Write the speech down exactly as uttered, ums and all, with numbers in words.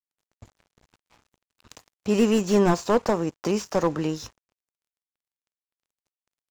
переведи на сотовый триста рублей